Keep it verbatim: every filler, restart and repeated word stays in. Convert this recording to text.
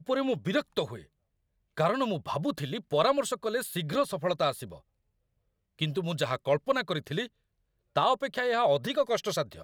ଉପରେ ମୁଁ ବିରକ୍ତ ହୁଏ, କାରଣ ମୁଁ ଭାବୁଥିଲି ପରାମର୍ଶ କଲେ ଶୀଘ୍ର ସଫଳତା ଆସିବ, କିନ୍ତୁ ମୁଁ ଯାହା କଳ୍ପନା କରିଥିଲି ତା' ଅପେକ୍ଷା ଏହା ଅଧିକ କଷ୍ଟସାଧ୍ୟ।